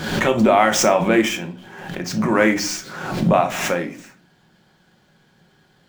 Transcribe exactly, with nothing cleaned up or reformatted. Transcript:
comes to our salvation, it's grace by faith.